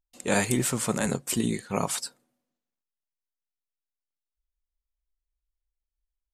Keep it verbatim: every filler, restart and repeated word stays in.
Ja, Hilfe von einer Pflegekraft.